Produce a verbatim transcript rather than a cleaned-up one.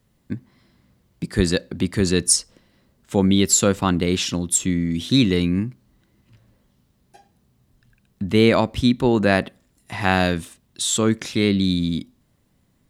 because it, because it's, for me, it's so foundational to healing. There are people that have so clearly